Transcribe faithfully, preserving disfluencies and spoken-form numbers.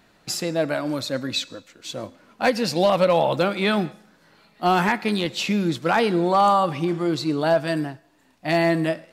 I say that about almost every scripture. So I just love it all, don't you? Uh, how can you choose? But I love Hebrews eleven. And